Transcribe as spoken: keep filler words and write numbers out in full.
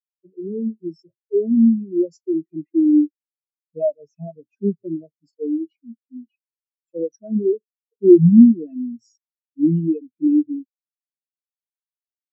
Iran is the only Western country that has had a Truth and Reconciliation Commission. So we're trying to look through a new lens, we and Canadians.